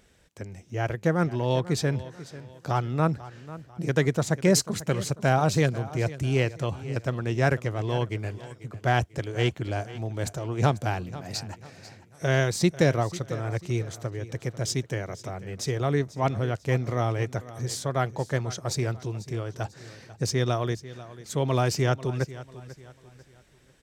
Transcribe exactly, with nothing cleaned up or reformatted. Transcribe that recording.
järkevän, loogisen kannan. Niin jotenkin tuossa keskustelussa tämä asiantuntijatieto ja tämmöinen järkevä, looginen niin kuin päättely ei kyllä mun mielestä ollut ihan päällimmäisenä. Siteeraukset on aina kiinnostavia, että ketä siteerataan, niin siellä oli vanhoja kenraaleita, siis sodan kokemusasiantuntijoita, ja siellä oli suomalaisia tunnet